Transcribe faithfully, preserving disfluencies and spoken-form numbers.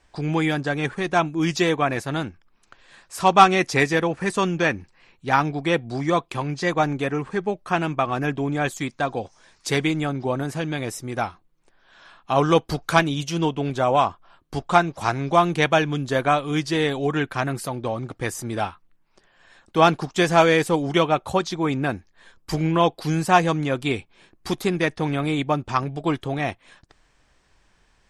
국무위원장의 회담 의제에 관해서는 서방의 제재로 훼손된 양국의 무역 경제 관계를 회복하는 방안을 논의할 수 있다고 재빈 연구원은 설명했습니다. 아울러 북한 이주 노동자와 북한 관광 개발 문제가 의제에 오를 가능성도 언급했습니다. 또한 국제사회에서 우려가 커지고 있는 북러 군사협력이 푸틴 대통령의 이번 방북을 통해